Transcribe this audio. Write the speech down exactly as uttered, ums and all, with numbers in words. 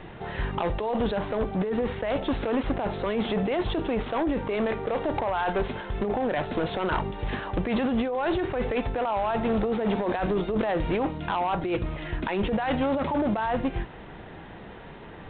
Ao todo, já são dezessete solicitações de destituição de Temer protocoladas no Congresso Nacional. O pedido de hoje foi feito pela Ordem dos Advogados do Brasil, a O A B. A entidade usa como base